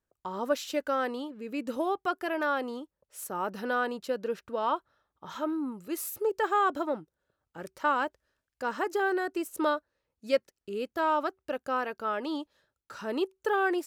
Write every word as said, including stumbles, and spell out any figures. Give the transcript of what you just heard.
आवश्यकानि विविधोपकरणानि, साधनानि च दृष्ट्वा अहं विस्मितः अभवम्। अर्थात् कः जानाति स्म यत् एतावत्प्रकारकाणि खनित्राणि